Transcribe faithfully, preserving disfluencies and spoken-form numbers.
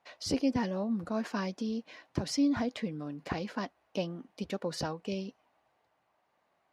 司機大佬唔該快啲，頭先喺屯門啟發徑跌左部手機